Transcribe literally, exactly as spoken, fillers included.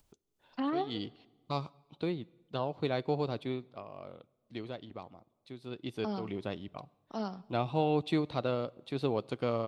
所啊，以啊，对，然后回来过后他就呃留在医保嘛，就是一直都嗯留在医保。嗯然后就他的就是我这个